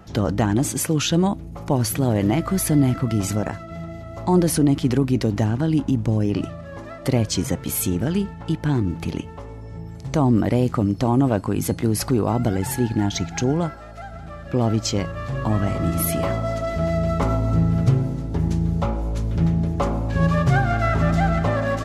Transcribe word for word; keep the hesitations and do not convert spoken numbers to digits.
To danas slušamo poslao je neko sa nekog izvora. Onda su neki drugi dodavali i bojili, treći zapisivali i pamtili. Tom rekom tonova koji zapljuskuju obale svih naših čula plovit će ova emisija.